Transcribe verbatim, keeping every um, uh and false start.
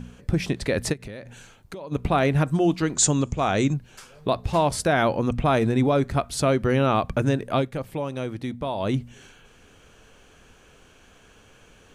pushing it to get a ticket. Got on the plane, had more drinks on the plane, like passed out on the plane. Then he woke up sobering up, and then I got flying over Dubai.